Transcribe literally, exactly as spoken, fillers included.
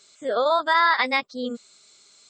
スオーバーアナキン